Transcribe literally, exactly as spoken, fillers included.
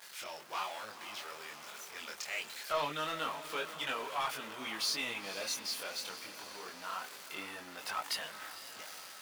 felt, wow, R and B's really in the, in the tank. Oh, no, no, no. But, you know, often who you're seeing at Essence Fest are people who are not in the top ten.